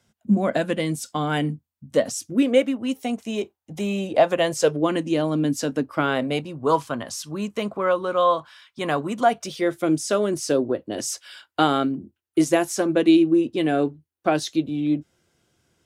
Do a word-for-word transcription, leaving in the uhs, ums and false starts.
more evidence on this. We maybe we think the the evidence of one of the elements of the crime, maybe willfulness. We think we're a little, you know, we'd like to hear from so-and-so witness. Um, is that somebody we, you know, prosecutor, you